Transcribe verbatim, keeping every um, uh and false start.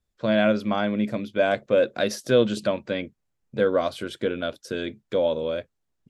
playing out of his mind when he comes back, but I still just don't think their roster is good enough to go all the way.